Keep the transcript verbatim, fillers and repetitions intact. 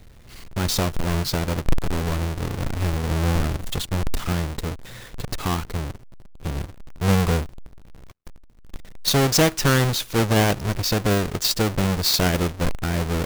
myself alongside other people who wanted to have a little more, just more time to, to talk and, you know, mingle. So exact times for that, like I said, it's still being decided, but I will